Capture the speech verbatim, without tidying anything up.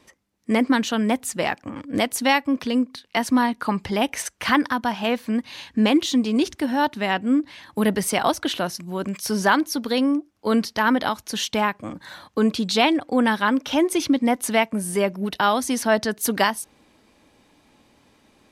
nennt man schon Netzwerken. Netzwerken klingt erstmal komplex, kann aber helfen, Menschen, die nicht gehört werden oder bisher ausgeschlossen wurden, zusammenzubringen und damit auch zu stärken. Und Tidjane Onaran kennt sich mit Netzwerken sehr gut aus. Sie ist heute zu Gast.